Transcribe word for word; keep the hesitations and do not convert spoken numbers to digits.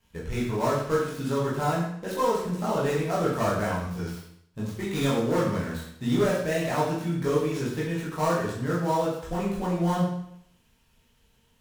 It paid for large purchases over time, as well as consolidating other card balances. And speaking of award winners, the U S Bank Altitude Go Visa Signature Card is NerdWallet's twenty twenty-one